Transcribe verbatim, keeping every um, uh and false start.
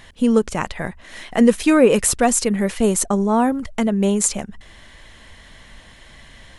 He looked at her, and the fury expressed in her face alarmed and amazed him.